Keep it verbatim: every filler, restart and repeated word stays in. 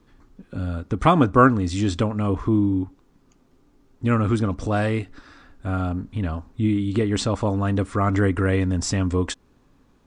uh, the problem with Burnley is you just don't know who, you don't know who's going to play. Um, you know, you, you get yourself all lined up for Andre Gray and then Sam Vokes.